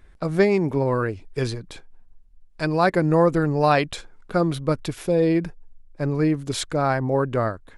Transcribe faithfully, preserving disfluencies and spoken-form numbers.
A vain glory is it, and like a northern light comes but to fade and leave the sky more dark.